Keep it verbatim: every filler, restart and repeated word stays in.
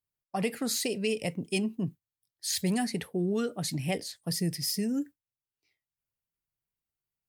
Og det kan du se ved, at den enten svinger sit hoved og sin hals fra side til side,